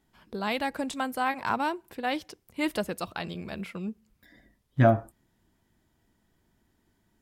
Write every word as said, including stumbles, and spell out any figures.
Leider könnte man sagen, aber vielleicht hilft das jetzt auch einigen Menschen. Ja.